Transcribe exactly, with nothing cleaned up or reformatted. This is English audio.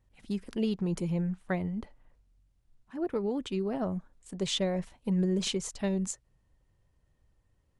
If you could lead me to him, friend, I would reward you well, said the sheriff in malicious tones.